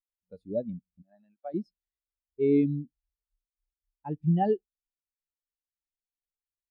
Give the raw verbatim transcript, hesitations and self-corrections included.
esta ciudad y en general en el país. Eh, al final,